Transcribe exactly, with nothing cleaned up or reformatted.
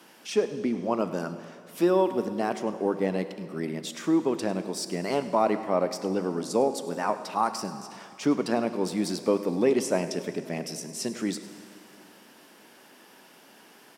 shouldn't be one of them. Filled with natural and organic ingredients, True Botanicals skin and body products deliver results without toxins. True Botanicals uses both the latest scientific advances and centuries